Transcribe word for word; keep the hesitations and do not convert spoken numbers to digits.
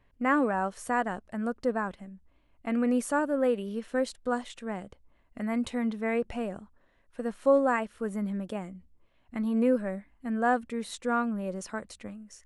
Now Ralph sat up and looked about him, and when he saw the lady he first blushed red, and then turned very pale, for the full life was in him again, and he knew her, and love drew strongly at his heartstrings.